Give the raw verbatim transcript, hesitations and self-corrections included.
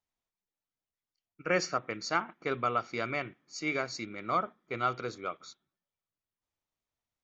Res fa pensar que el balafiament siga ací menor que en altres llocs.